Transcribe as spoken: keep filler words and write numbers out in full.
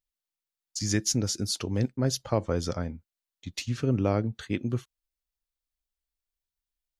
Sie setzen das Instrument meist paarweise ein, die tieferen Lagen treten bevor.